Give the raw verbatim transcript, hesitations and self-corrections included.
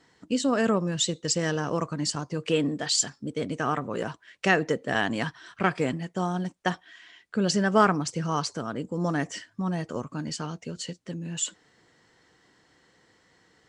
Iso ero myös sitten siellä organisaatiokentässä, miten niitä arvoja käytetään ja rakennetaan, että kyllä siinä varmasti haastaa niin kuin monet, monet organisaatiot sitten myös.